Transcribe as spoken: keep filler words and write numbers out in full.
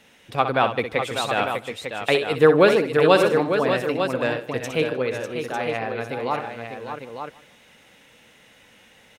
talk about big picture stuff. I, there was a, there was at one point, I think one of the, the takeaways at least I had, and I think a lot of